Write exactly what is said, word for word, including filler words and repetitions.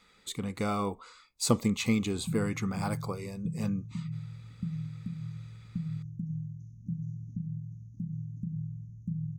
is going to go, something changes very dramatically. And, and